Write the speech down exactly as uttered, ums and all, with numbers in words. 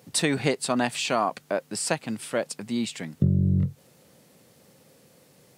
two hits on F sharp at the second fret of the E string.